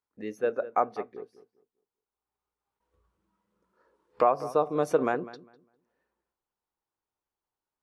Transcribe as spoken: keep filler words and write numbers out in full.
These are the objectives. Process of measurement.